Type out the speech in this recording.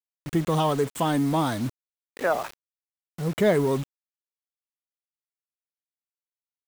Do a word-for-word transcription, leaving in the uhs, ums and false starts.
people how they find mine. Yeah. Okay, well,